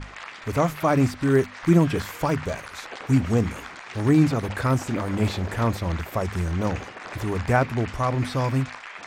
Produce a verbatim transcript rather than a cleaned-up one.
With our fighting spirit, we don't just fight battles, we win them. Marines are the constant our nation counts on to fight the unknown. And through adaptable problem solving,